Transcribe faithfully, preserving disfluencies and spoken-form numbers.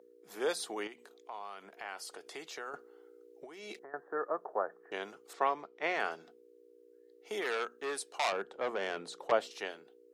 This week on Ask a Teacher, we answer a question from Anne. Here is part of Anne's question.